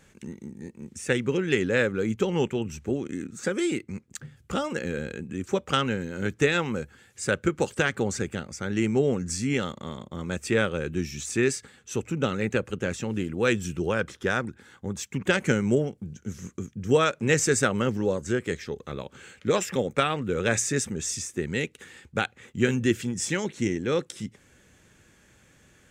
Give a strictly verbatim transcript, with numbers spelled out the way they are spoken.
ça y brûle les lèvres, là. Il tourne autour du pot. Vous savez, prendre, euh, des fois, prendre un, un terme, ça peut porter à conséquence. Hein. Les mots, on le dit en, en, en matière de justice, surtout dans l'interprétation des lois et du droit applicable. On dit tout le temps qu'un mot doit nécessairement vouloir dire quelque chose. Alors, lorsqu'on parle de racisme systémique, ben, il y a une définition qui est là, qui...